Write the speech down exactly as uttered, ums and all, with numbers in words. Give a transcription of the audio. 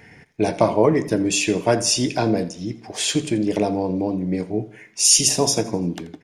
La parole est à Monsieur Razzy Hammadi, pour soutenir l'amendement numéro six cent cinquante-deux.